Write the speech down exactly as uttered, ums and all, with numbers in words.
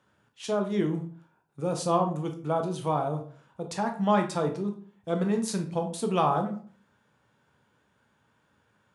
Shall you, thus armed with bladders vile, attack my title, eminence and pomp sublime?